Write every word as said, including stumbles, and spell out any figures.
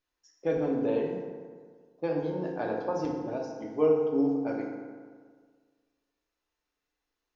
Cannondale termine à la troisième place du World Tour avec '.